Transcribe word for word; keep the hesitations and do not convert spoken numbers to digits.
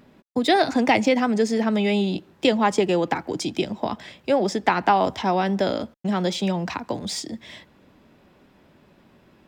我觉得很感谢他们，就是他们愿意电话借给我打国际电话，因为我是打到台湾的银行的信用卡公司。